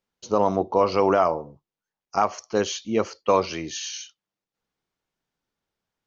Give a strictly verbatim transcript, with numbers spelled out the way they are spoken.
de la mucosa oral, aftes i aftosis.